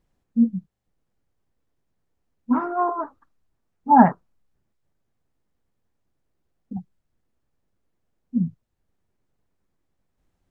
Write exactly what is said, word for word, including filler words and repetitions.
うん。ああ、はい。うん。